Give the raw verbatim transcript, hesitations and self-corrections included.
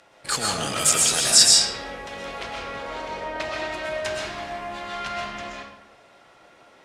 corner of the planet.